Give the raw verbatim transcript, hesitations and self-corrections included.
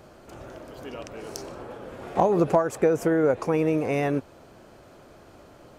Just need updated. All of the parts go through a cleaning and